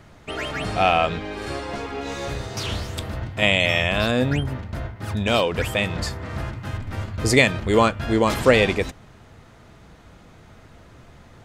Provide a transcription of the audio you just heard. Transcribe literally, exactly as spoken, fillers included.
Um, and no, defend. Because again, we want we want Freya to get